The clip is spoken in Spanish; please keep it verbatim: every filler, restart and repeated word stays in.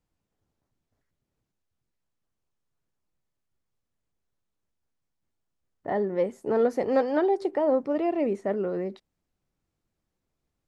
Tal vez, no lo sé, no, no lo he checado, podría revisarlo, de hecho.